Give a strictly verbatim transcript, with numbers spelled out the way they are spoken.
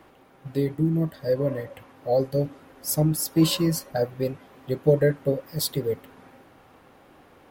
They do not hibernate, although some species have been reported to estivate.